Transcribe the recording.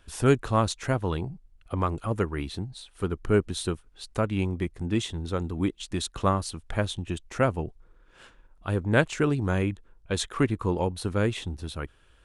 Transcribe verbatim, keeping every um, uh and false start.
third-class travelling, among other reasons, for the purpose of studying the conditions under which this class of passengers travel, I have naturally made as critical observations as I